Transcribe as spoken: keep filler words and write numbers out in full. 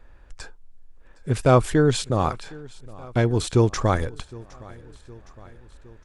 If thou fearest not, I will still try it.